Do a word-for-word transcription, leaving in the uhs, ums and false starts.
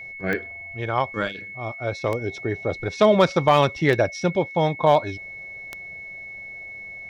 Right. You know? Right. Uh, so it's great for us. But if someone wants to volunteer, that simple phone call is